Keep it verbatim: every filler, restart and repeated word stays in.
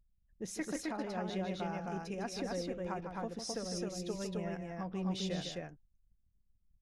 Le secrétariat général était assuré par le professeur et historien Henri Michel.